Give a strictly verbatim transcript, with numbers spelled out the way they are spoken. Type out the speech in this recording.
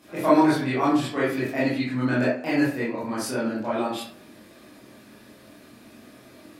If I'm honest with you, I'm just grateful if any of you can remember anything of my sermon by lunch.